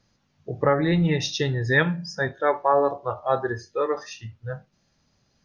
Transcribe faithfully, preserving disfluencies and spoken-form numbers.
Управление ӗҫченӗсем сайтра палӑртнӑ адрес тӑрӑх ҫитнӗ.